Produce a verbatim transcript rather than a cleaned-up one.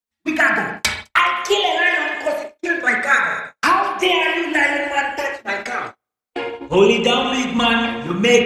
We got to. I kill a lion because it killed my cow. How dare you, lion man, touch my cow? Hold it down, big man. You make